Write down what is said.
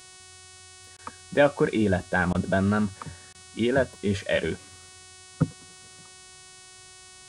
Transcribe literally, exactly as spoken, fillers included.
De akkor élet támad bennem, élet és erő.